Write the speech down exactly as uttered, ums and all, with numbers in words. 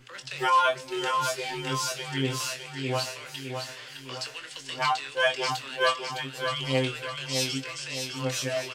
birthday. It's a wonderful thing to do.